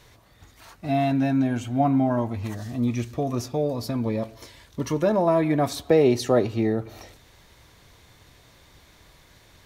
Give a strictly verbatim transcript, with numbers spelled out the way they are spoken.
And then there's one more over here. And you just pull this whole assembly up, which will then allow you enough space right here